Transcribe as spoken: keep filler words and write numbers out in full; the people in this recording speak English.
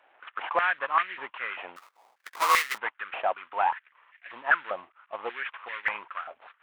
It's prescribed that on these occasions, the color of the victim shall be black, as an emblem of the wished-for rain clouds.